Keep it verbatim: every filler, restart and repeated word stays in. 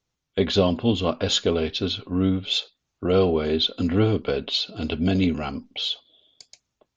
Examples are escalators, roofs, railways and riverbeds, and many ramps.